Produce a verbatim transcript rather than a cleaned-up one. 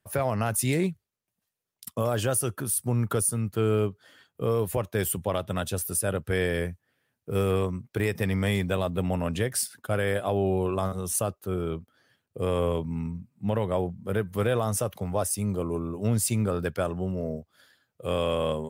Cafeaua Nației. Aș vrea să spun că sunt foarte supărat în această seară pe prietenii mei de la The Monogex, care au lansat, mă rog, au relansat cumva single-ul, un single de pe albumul